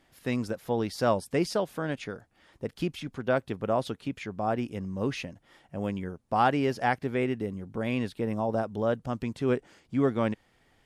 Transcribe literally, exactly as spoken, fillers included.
things that Foley sells. They sell furniture that keeps you productive, but also keeps your body in motion. And when your body is activated and your brain is getting all that blood pumping to it, you are going to